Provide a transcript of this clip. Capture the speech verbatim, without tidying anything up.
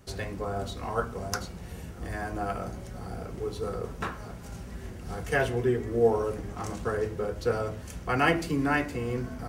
stained glass and art glass, and uh, uh, was a, a casualty of war, I'm afraid. But uh, by nineteen nineteen,